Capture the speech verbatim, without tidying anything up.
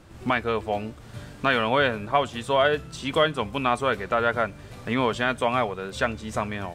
麦克风。那有人会很好奇说，哎，奇怪，你怎么不拿出来给大家看？因为我现在装在我的相机上面哦。